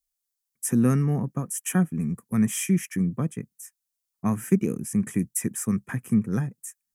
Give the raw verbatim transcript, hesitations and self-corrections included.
To learn more about traveling on a shoestring budget, our videos include tips on packing light,